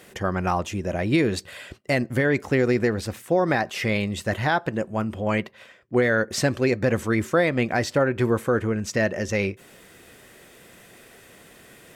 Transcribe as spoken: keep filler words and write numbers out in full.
terminology that I used. And very clearly, there was a format change that happened at one point where simply a bit of reframing, I started to refer to it instead as a